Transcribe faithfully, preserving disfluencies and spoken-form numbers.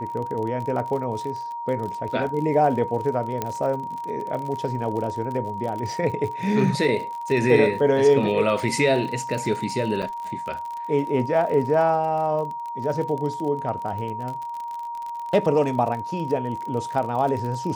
que creo que obviamente la conoces. Bueno, el Shakira es muy Claro. ligada al deporte también, ha estado en, eh, en muchas inauguraciones de mundiales. Mm, Sí, sí, Pero, sí, pero es eh, como la oficial, es casi oficial de la FIFA. eh, ella, ella, ella hace poco estuvo en Cartagena, eh, perdón, en Barranquilla, en el- los carnavales, esa es su